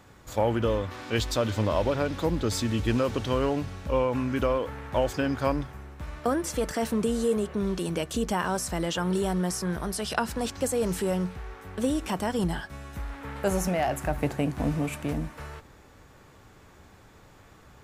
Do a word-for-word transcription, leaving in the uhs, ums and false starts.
Frau wieder rechtzeitig von der Arbeit heimkommt, dass sie die Kinderbetreuung ähm, wieder aufnehmen kann. Und wir treffen diejenigen, die in der Kita Ausfälle jonglieren müssen und sich oft nicht gesehen fühlen, wie Katharina. Das ist mehr als Kaffee trinken und nur spielen.